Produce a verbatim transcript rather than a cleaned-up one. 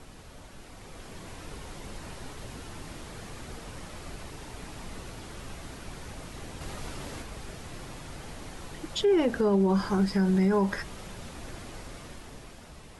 这个我好像没有看。